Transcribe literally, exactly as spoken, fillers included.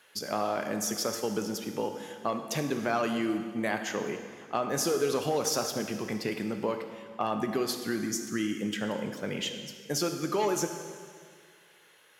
uh, and successful business people um, tend to value naturally. Um, and so there's a whole assessment people can take in the book um, that goes through these three internal inclinations. And so the goal isn't